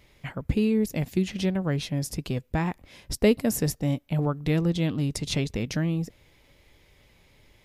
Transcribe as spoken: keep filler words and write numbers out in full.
her peers and future generations to give back, stay consistent, and work diligently to chase their dreams.